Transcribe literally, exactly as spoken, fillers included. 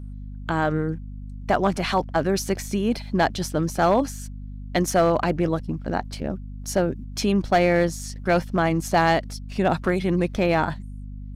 um, that want to help others succeed, not just themselves. And so I'd be looking for that too. So team players, growth mindset, you can operate in the chaos.